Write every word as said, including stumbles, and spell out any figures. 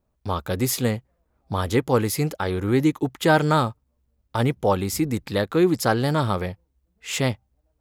म्हाका दिसलें म्हाजे पॉलिसींत आयुर्वेदीक उपचार ना आनी पॉलिसी दितल्याकय विचाल्लें ना हावें. शे.